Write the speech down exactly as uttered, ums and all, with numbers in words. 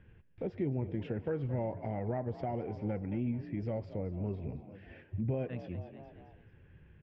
Let's get one thing straight. First of all, uh, Robert Saleh is Lebanese. He's also a Muslim. But Thank you.